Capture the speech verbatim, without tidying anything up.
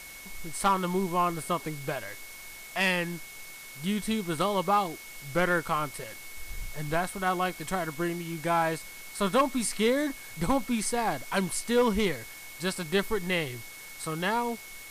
It's time to move on to something better. And YouTube is all about better content. And that's what I like to try to bring to you guys. So don't be scared. Don't be sad. I'm still here. Just a different name. So now,